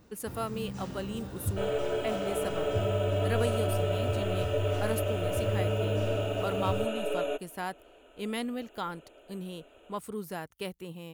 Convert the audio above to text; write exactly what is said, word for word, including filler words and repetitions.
فلسفہ میں اولین اصول اہل سبب رویوں سے ہیں جنہیں ارسطو نے سکھائے تھے اور معمولی فرق کے ساتھ امانوئل کانٹ انہیں مفروضات کہتے ہیں۔